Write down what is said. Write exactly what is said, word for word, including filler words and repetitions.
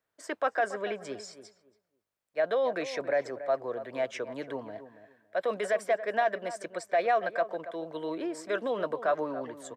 Часы показывали десять. Я долго еще бродил по городу, ни о чем не думая. Потом безо всякой надобности постоял на каком-то углу и свернул на боковую улицу.